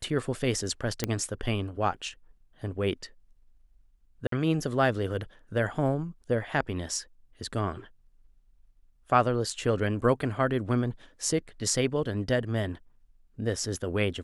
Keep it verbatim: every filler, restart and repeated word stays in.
tearful faces pressed against the pane watch and wait. Their means of livelihood, their home, their happiness is gone. Fatherless children, broken-hearted women, sick, disabled, and dead men, this is the wage of